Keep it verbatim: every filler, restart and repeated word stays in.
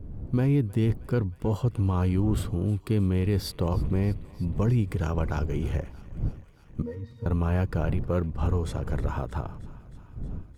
میں یہ دیکھ کر بہت مایوس ہوں کہ میرے اسٹاک میں بڑی گراوٹ آ گئی ہے۔ میں سرمایہ کاری پر بھروسہ کر رہا تھا،